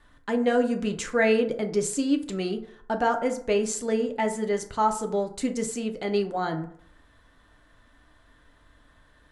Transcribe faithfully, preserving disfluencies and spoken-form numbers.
I know you betrayed and deceived me about as basely as it is possible to deceive anyone.